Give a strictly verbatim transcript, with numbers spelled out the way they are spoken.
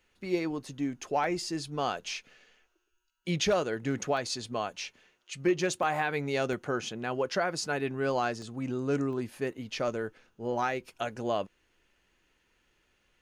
be able to do twice as much, each other do twice as much, just by having the other person. Now, what Travis and I didn't realize is we literally fit each other like a glove.